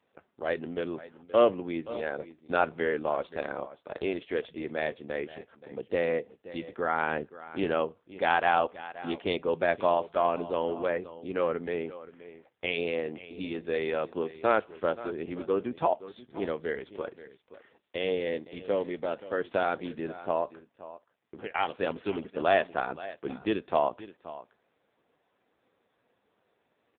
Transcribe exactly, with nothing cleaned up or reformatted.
right in the middle of Louisiana, not a very large town by any stretch of the imagination. My dad did the grind, you know, got out. You can't go back all-star in his own way, you know what I mean? And he is a uh, political science professor, and he would go do talks, you know, various places. And he told me about the first time he did a talk. Honestly, I'm assuming it's the last time, but he did a talk.